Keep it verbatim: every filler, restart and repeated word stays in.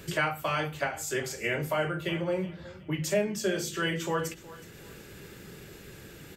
cat five, cat six, and fiber cabling, we tend to stray towards